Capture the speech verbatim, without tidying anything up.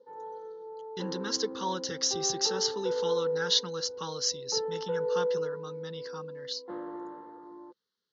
In domestic politics he successfully followed nationalist policies, making him popular among many commoners.